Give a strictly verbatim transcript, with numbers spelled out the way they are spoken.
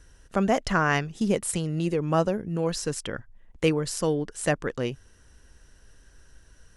From that time, he had seen neither mother nor sister. They were sold separately.